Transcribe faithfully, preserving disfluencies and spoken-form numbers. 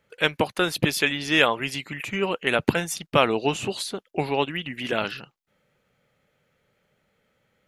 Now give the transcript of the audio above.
important spécialisé en riziculture, est la principale ressource aujourd'hui du village.